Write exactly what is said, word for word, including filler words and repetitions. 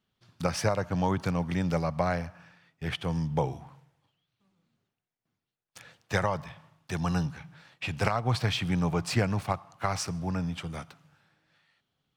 Dar seara când mă uit în oglindă la baie, ești un bău. Te roade, te mănâncă. Și dragostea și vinovăția nu fac casă bună niciodată.